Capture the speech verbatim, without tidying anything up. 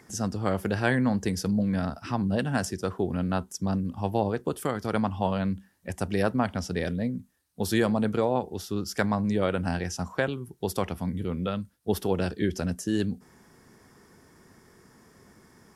Intressant att höra, för det här är någonting som många hamnar i den här situationen, att man har varit på ett företag där man har en etablerad marknadsavdelning och så gör man det bra och så ska man göra den här resan själv och starta från grunden och stå där utan ett team.